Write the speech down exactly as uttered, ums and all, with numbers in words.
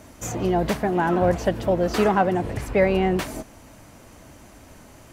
You know, different landlords had told us, you don't have enough experience.